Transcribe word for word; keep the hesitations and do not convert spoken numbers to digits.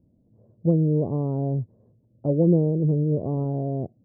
when you are a woman, when you are